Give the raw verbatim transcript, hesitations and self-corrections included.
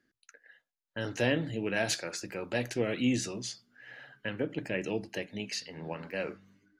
And then he would ask us to go back to our easels and replicate all the techniques in one go.